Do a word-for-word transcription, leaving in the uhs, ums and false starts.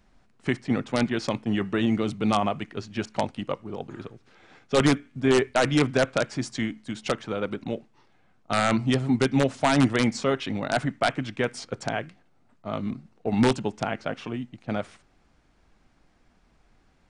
fifteen or twenty or something, your brain goes banana because it just can't keep up with all the results. So the, the idea of depth-X is to, to structure that a bit more. Um, you have a bit more fine-grained searching where every package gets a tag, um, or multiple tags actually. You can have